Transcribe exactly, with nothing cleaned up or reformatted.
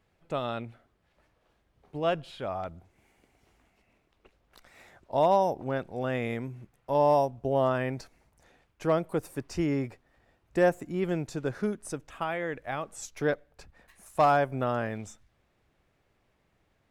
on bloodshot. All went lame, all blind, drunk with fatigue, death even to the hoots of tired, outstripped five nines.